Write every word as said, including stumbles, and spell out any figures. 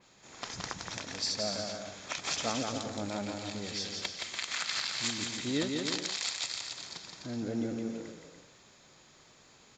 Das äh, Trunk of a banana is really peeled, and when you